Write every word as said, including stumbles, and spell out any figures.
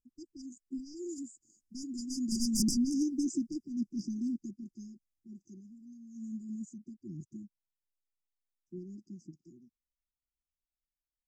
Venga, venga, venga, dame un besito con este saludito, porque, porque no me voy a dar un besito con este. Fuera el consultorio.